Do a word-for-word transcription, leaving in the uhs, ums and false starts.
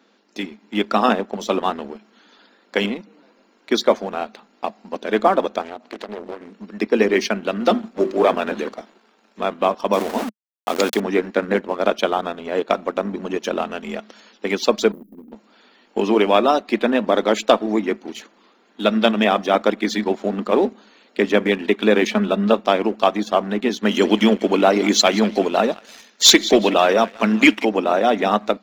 जी, ये कहाँ है को मुसलमान हुए? कहीं किसका फोन आया था? आप बताए, रिकॉर्ड बताएं आप कितने डिक्लेरेशन लंदन, वो पूरा मैंने देखा, मैं बाखबर हूँ। अगरचे मुझे इंटरनेट वगैरह चलाना नहीं है, एक आध बटन भी मुझे चलाना नहीं है, लेकिन सबसे हुजूर वाला कितने बरगश्ता हुए ये पूछो। लंदन में आप जाकर किसी को फोन करो कि जब ये डिक्लेरेशन लंदन ताहिर कादी साहब ने कि इसमें यहूदियों को बुलाया, ईसाइयों को बुलाया, सिख को बुलाया, पंडित को बुलाया, यहाँ तक